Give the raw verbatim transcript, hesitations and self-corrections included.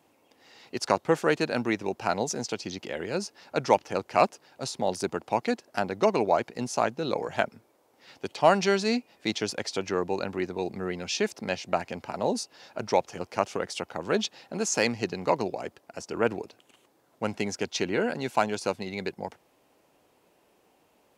It's got perforated and breathable panels in strategic areas, a drop-tail cut, a small zippered pocket, and a goggle wipe inside the lower hem. The Tarn jersey features extra durable and breathable merino shift mesh back and panels, a drop-tail cut for extra coverage, and the same hidden goggle wipe as the Redwood. When things get chillier and you find yourself needing a bit more